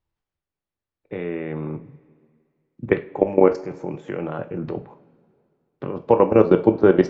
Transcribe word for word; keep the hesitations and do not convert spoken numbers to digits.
em, de cómo es que funciona el domo. Pero por lo menos desde el punto de vista